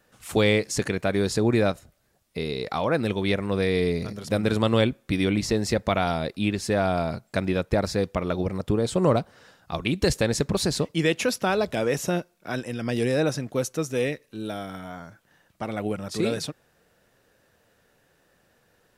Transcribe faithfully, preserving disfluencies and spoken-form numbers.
fue secretario de Seguridad. Eh, ahora en el gobierno de Andrés, de Andrés Manuel, pidió licencia para irse a candidatearse para la gubernatura de Sonora. Ahorita está en ese proceso. Y de hecho está a la cabeza en la mayoría de las encuestas de la para la gubernatura sí. de Sonora.